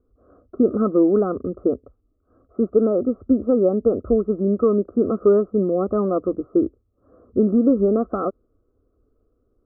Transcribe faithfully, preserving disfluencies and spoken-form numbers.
Kim har vågelampen tændt. Systematisk spiser Jan den pose vingummi, Kim har fået af sin mor, da hun var på besøg. En lille hennafarvet